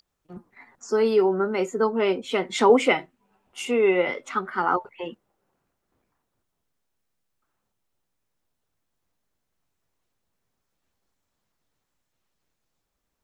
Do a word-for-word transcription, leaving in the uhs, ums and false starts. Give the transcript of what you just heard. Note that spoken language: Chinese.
所以我们每次都会选首选去唱卡拉 OK。